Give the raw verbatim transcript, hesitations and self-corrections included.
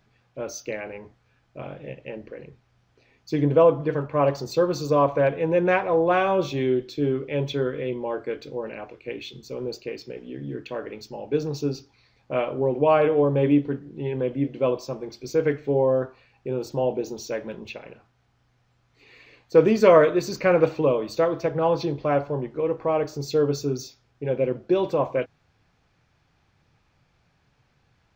uh, scanning, uh, and, and printing. So you can develop different products and services off that, and then that allows you to enter a market or an application. So in this case, maybe you're, you're targeting small businesses uh, worldwide, or maybe you know, maybe you've developed something specific for you know the small business segment in China. So these are this is kind of the flow. You start with technology and platform. You go to products and services you know that are built off that